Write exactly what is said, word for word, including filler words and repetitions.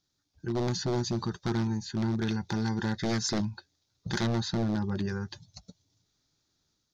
Algunas uvas incorporan en su nombre la palabra Riesling, pero no son una variedad.